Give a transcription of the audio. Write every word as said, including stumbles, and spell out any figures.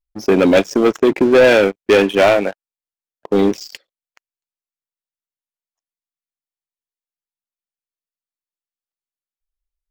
Não sei, ainda mais se você quiser viajar, né? Com isso.